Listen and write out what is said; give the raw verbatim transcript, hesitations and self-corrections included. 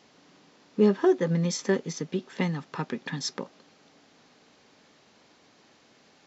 we have heard the minister is a big fan of public transport